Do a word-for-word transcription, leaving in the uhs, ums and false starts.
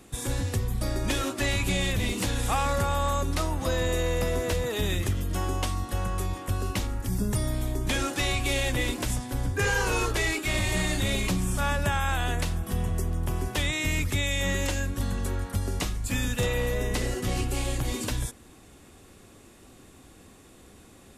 New beginnings are on the way. New beginnings, new beginnings. My life begins today. New beginnings.